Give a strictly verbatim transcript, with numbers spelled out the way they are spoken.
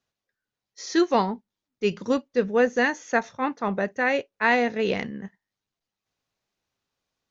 Souvent, des groupes de voisins s'affrontent en bataille aérienne.